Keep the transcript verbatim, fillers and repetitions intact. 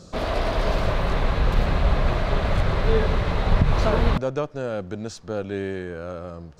اعداداتنا بالنسبه